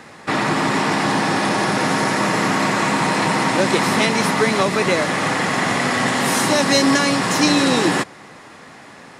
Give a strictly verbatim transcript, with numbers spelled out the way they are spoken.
Look at Sandy Spring over there. seven nineteen.